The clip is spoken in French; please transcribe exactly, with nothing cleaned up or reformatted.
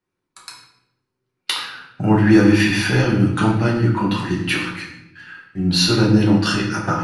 On lui avait fait faire une campagne contre les Turcs, une solennelle entrée à Paris.